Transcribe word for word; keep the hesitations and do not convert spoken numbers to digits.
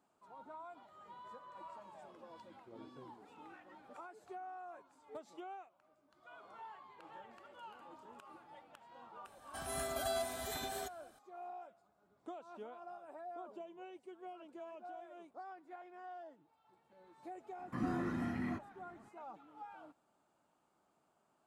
Well done! Hi, Stuart! Hi, Stuart! Stuart! Good, Stuart! Good, Jamie! Good running, go on, Jamie! Go on, Jamie! Keep going! That's great stuff!